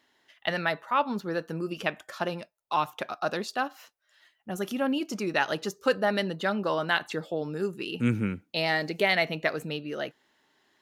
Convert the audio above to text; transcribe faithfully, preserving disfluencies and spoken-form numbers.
And then my problems were that the movie kept cutting off to other stuff. And I was like, you don't need to do that. Like, just put them in the jungle and that's your whole movie. Mm-hmm. And again, I think that was maybe like